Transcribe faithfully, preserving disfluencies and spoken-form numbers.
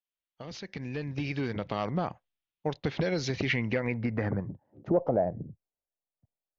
ɣas akken llan d igduden at ɣerma, ur ṭṭifen ara sdat icenga i d-idehmen, ttwaqelɛen.